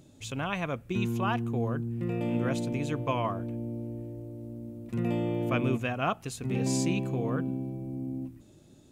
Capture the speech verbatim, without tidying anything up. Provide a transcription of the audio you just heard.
So now I have a B flat chord, and the rest of these are barred. If I move that up, this would be a C chord.